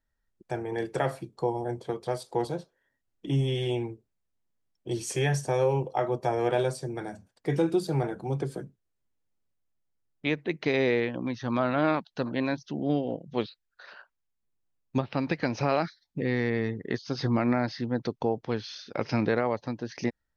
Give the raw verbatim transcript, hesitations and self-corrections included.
también el tráfico, entre otras cosas. Y, y sí, ha estado agotadora la semana. ¿Qué tal tu semana? ¿Cómo te fue? Fíjate que mi semana también estuvo pues bastante cansada. Eh, esta semana sí me tocó pues atender a bastantes clientes.